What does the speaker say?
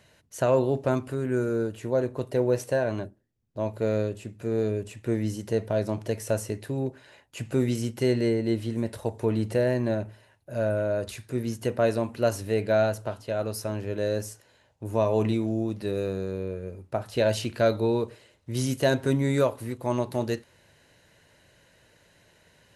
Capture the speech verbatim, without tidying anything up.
Ça regroupe un peu le, tu vois, le côté western. Donc, euh, tu peux, tu peux visiter, par exemple, Texas et tout. Tu peux visiter les, les villes métropolitaines. Euh, tu peux visiter, par exemple, Las Vegas, partir à Los Angeles, voir Hollywood, euh, partir à Chicago, visiter un peu New York, vu qu'on entendait